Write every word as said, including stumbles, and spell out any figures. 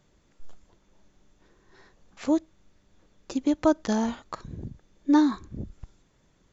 вот тебе подарок на